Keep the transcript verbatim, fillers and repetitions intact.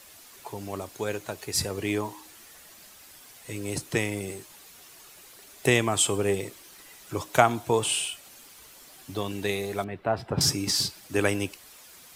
como la puerta que se abrió en este tema sobre los campos donde la metástasis de la iniquidad